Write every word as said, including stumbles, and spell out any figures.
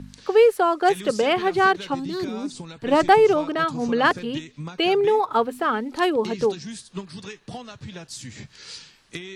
એકવીસ ઓગસ્ટ બે હજાર છવ્વીસનું હૃદય રોગના હુમલાથી તેમનું અવસાન થયું હતું.